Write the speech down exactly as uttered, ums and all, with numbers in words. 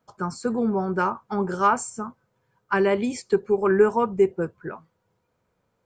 un second mandat en grâce à la Liste pour l'Europe des peuples.